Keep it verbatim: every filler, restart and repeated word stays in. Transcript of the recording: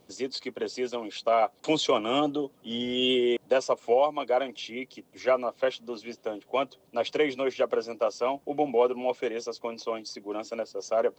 requisitos que precisam estar funcionando e, dessa forma, garantir que, já na festa dos visitantes, quanto nas três noites de apresentação, o bombódromo ofereça as condições de segurança necessárias